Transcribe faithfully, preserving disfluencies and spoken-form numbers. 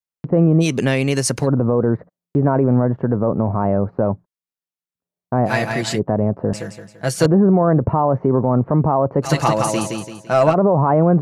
thing you need, but no, you need the support of the voters. He's not even registered to vote in Ohio, so I, I appreciate that answer. Uh, so this is more into policy. We're going from politics to policy. Uh, a lot of Ohioans